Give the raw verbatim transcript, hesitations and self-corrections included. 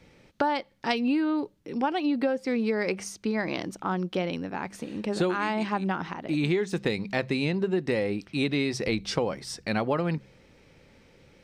But uh, you, why don't you go through your experience on getting the vaccine? Because so, I have not had it. Here's the thing. At the end of the day, it is a choice. And I want to